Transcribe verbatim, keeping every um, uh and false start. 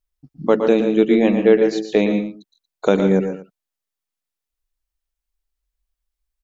but the injury ended his playing career.